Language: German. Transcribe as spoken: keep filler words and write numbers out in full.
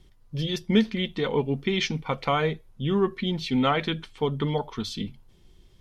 Sie ist Mitglied der europäischen Partei Europeans United for Democracy.